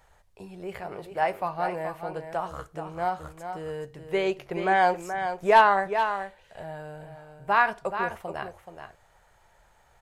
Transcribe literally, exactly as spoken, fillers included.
in je lichaam is blijven hangen van de dag, de nacht, de, de week, de maand, het jaar, uh, waar het ook nog vandaan.